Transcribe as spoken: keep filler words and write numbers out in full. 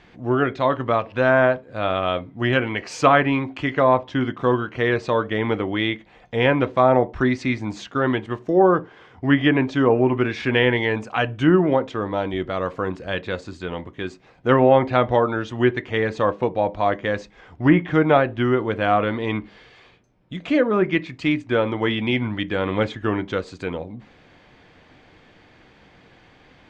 we're going to talk about that. Uh, we had an exciting kickoff to the Kroger K S R Game of the Week and the final preseason scrimmage. Before we get into a little bit of shenanigans, I do want to remind you about our friends at Justice Dental, because they're longtime partners with the K S R Football Podcast. We could not do it without them, and you can't really get your teeth done the way you need them to be done unless you're going to Justice Dental.